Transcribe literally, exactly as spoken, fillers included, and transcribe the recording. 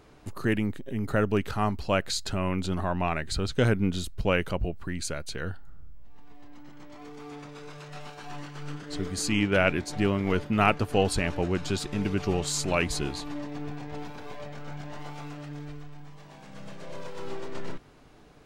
creating incredibly complex tones and harmonics. So let's go ahead and just play a couple presets here. So you can see that it's dealing with not the full sample, but just individual slices.